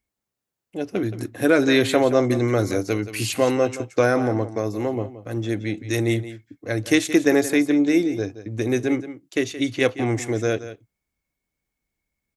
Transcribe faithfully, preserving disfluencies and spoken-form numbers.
Ya, tabii, d herhâlde yaşamadan bilinmez ya. Tabii pişmanlığa çok dayanmamak lazım ama bence bir deneyip, yani, "Keşke deneseydim." değil de "Denedim, keş iyi ki yapmamışım." ya da